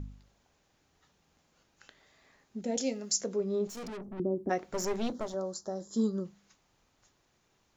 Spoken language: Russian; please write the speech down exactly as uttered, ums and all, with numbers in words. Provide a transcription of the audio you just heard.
далее нам с тобой не интересно болтать позови пожалуйста афину